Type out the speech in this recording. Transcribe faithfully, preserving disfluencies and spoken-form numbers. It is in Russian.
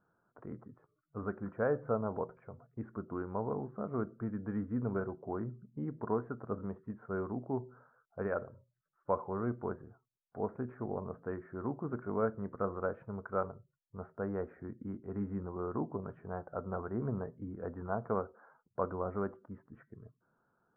тридцать. Заключается она вот в чем. Испытуемого усаживают перед резиновой рукой и просят разместить свою руку рядом, в похожей позе, после чего настоящую руку закрывают непрозрачным экраном. Настоящую и резиновую руку начинают одновременно и одинаково поглаживать кисточками.